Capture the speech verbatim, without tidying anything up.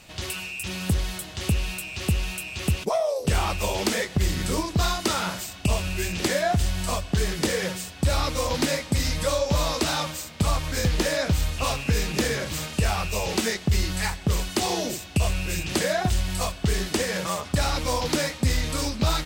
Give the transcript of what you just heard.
Woo! Y'all gon' make me lose my mind. Up in here, up in here. Y'all gon' make me go all out. Up in here, up in here. Y'all gon' make me act a fool. Up in here, up in here. Y'all gon' make me lose my